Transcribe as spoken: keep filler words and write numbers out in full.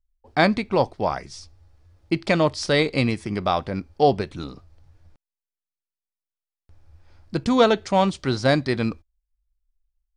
anticlockwise. It cannot say anything about an orbital. The two electrons present in an